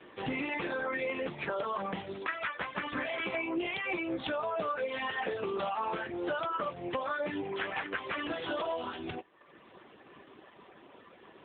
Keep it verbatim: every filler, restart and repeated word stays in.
Here it comes, bringing joy and lots of fun.